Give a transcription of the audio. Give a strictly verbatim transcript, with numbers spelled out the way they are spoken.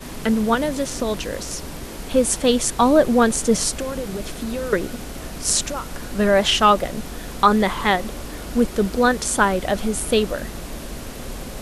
And one of the soldiers, his face all at once distorted with fury, struck Vereshchagin on the head with the blunt side of his saber.